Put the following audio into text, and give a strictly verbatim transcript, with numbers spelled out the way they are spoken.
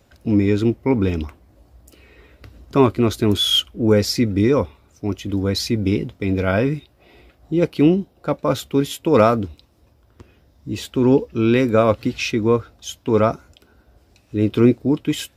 o mesmo problema. Então aqui nós temos U S B, ó, fonte do U S B, do pendrive, e aqui um capacitor estourado. Estourou legal aqui, que chegou a estourar. Ele entrou em curto,